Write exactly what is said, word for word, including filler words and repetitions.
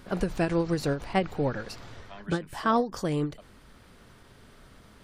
of the Federal Reserve headquarters. But Powell claimed